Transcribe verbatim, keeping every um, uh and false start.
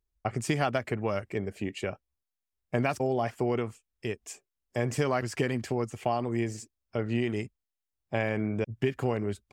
I can see how that could work in the future. And that's all I thought of it until I was getting towards the final years of uni and Bitcoin was